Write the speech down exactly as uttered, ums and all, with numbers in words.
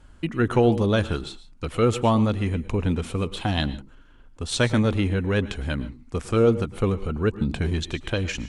Pete recalled the letters, the first one that he had put into Philip's hand, the second that he had read to him, the third that Philip had written to his dictation.